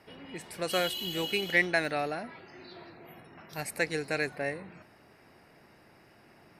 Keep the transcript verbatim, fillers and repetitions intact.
इस थोड़ा सा जोकिंग फ्रेंड है मेरा वाला, हंसता खेलता रहता है।